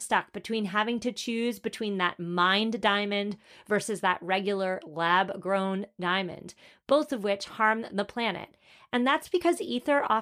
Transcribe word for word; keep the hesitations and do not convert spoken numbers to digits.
stuck between having to choose between that mined diamond versus that regular lab-grown diamond, both of which harm the planet. And that's because ether